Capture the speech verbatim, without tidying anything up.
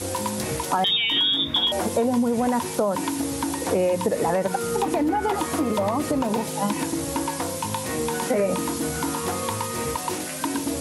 Él es muy buen actor, eh, pero la verdad como que no es del estilo que me gusta. Sí.